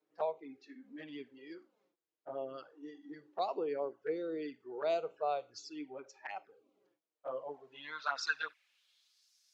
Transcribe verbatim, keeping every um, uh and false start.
talking to many of you, uh, you, you probably are very gratified to see what's happened uh, over the years. I said there